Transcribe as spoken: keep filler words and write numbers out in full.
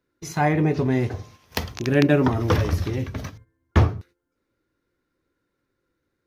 इस साइड में तो मैं ग्राइंडर मारूंगा इसके।